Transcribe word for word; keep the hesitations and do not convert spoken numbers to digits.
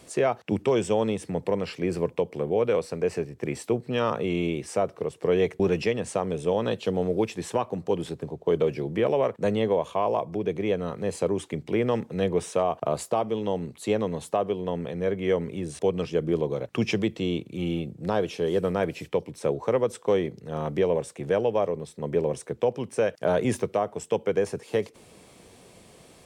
U toj zoni smo pronašli izvor tople vode, osamdeset tri stupnja, i sad kroz projekt uređenja same zone ćemo omogućiti svakom poduzetniku koji dođe u Bjelovar da njegova hala bude grijana ne sa ruskim plinom, nego sa stabilnom, cijenovno stabilnom energijom iz podnožja Bilogore. Tu će biti i najveće, jedna od najvećih toplica u Hrvatskoj, Bjelovarski velovar, odnosno Bjelovarske toplice. Isto tako sto pedeset hektara